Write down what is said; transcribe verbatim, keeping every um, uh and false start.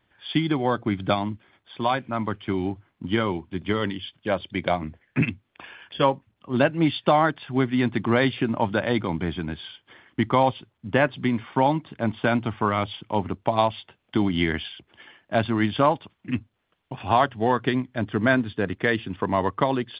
See the work we've done. Slide number two. Yo, the journey's just begun. So let me start with the integration of the Aegon business, because that's been front and center for us over the past two years. As a result of hard working and tremendous dedication from our colleagues,